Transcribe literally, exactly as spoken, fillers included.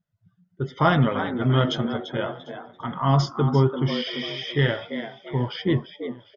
But finally the merchant appeared, and asked the boy to share four sheep.